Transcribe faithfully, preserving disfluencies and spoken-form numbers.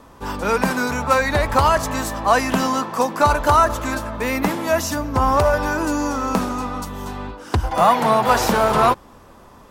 Ölünür böyle kaç kez, ayrılık kokar kaç gül, benim yaşımda ölür ama başaram.